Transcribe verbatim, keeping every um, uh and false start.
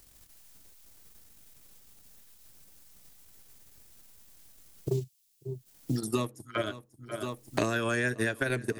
بالظبط فعلا. بالظبط. ايوه، هي هي فعلا بتبقى